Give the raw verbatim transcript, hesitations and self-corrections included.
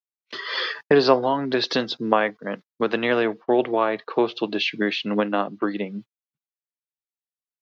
It is a long-distance migrant with a nearly worldwide coastal distribution when not breeding.